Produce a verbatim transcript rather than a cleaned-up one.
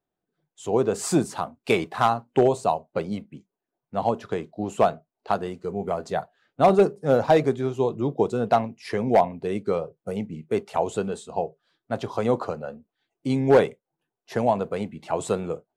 所谓的市场给他多少本益比，然后就可以估算他的一个目标价。然后这呃还有一个就是说，如果真的当全网的一个本益比被调升的时候，那就很有可能因为全网的本益比调升了，